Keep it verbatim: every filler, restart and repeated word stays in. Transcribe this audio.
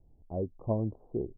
I can't say.